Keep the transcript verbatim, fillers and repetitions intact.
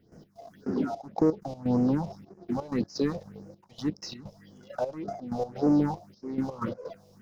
kuko umuntu umanitse ku giti ari umuvumo w'Imana.